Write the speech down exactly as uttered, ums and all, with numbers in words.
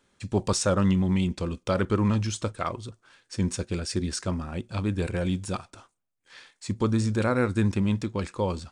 Si può passare ogni momento a lottare per una giusta causa, senza che la si riesca mai a veder realizzata. Si può desiderare ardentemente qualcosa,